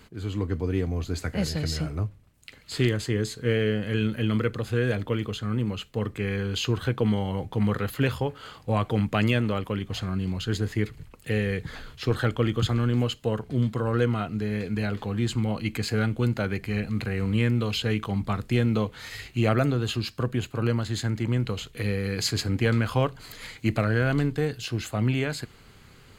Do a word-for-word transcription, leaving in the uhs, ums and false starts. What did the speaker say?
Eso es lo que podríamos destacar Eso en general, sí. ¿no? Sí, así es. Eh, el, el nombre procede de Alcohólicos Anónimos porque surge como, como reflejo o acompañando a Alcohólicos Anónimos. Es decir, eh, surge Alcohólicos Anónimos por un problema de, de alcoholismo y que se dan cuenta de que reuniéndose y compartiendo y hablando de sus propios problemas y sentimientos eh, se sentían mejor, y paralelamente sus familias